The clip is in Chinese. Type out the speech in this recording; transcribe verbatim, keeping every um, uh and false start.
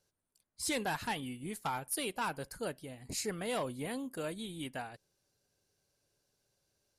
现代汉语语法最大的特点是没有严格意义的